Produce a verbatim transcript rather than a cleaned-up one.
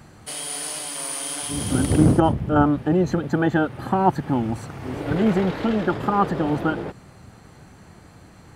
Right, we've got um, an instrument to measure particles, and these include the particles that